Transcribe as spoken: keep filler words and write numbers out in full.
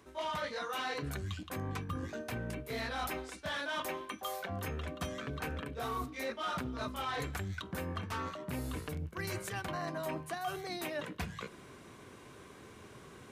for your right. Get up, stand up. Don't give up the fight. Preacher man, don't tell me